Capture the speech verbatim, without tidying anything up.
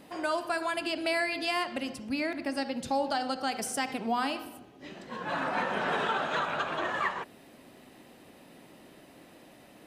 I don't know if I want to get married yet, but it's weird because I've been told I look like a second wife.